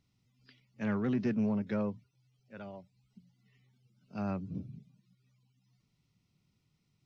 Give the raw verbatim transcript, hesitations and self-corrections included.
and I really didn't want to go at all. Um,